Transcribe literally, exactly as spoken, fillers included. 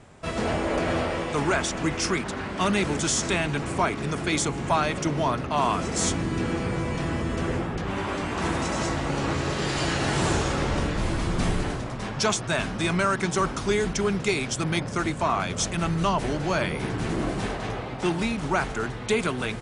The rest retreat, unable to stand and fight in the face of five to one odds. Just then, the Americans are cleared to engage the MiG thirty-fives in a novel way. The lead Raptor data link